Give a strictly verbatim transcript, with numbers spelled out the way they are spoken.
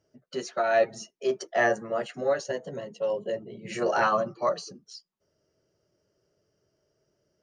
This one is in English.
describes it as much more sentimental than the usual Alan Parsons.